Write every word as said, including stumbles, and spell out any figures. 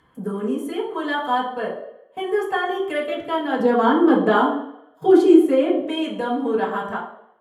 دھونی سے ملاقات پر ہندوستانی کرکٹ کا نوجوان مداح خوشی سے بے دم ہو رہا تھا۔